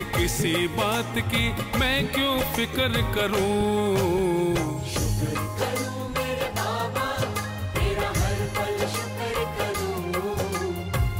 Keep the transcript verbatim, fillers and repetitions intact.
किसी बात की मैं क्यों फिक्र करूं। शुक्र करूं मेरे बाबा तेरा हर पल शुक्र करूं।